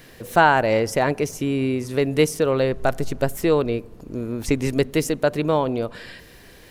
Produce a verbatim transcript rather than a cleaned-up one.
Fare, se anche si svendessero le partecipazioni, si dismettesse il patrimonio,